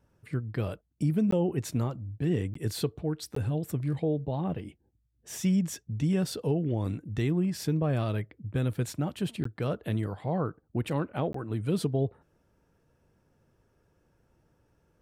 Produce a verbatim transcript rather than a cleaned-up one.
of your gut. Even though it's not big, it supports the health of your whole body. Seed's D S O one Daily Synbiotic benefits not just your gut and your heart, which aren't outwardly visible,